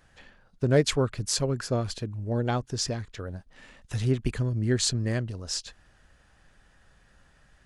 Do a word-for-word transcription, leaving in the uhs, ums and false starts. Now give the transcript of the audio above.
The night's work had so exhausted and worn out this actor in it that he had become a mere somnambulist.